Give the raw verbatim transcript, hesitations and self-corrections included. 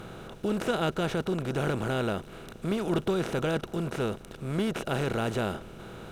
उंच आकाशातून गिधाड म्हणाला, मी उडतोय सगळ्यात उंच, मीच आहे राजा.